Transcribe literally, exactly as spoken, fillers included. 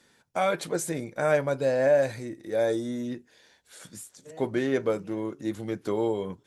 Ah, tipo assim, ah, é uma D R, e aí f ficou bêbado e vomitou.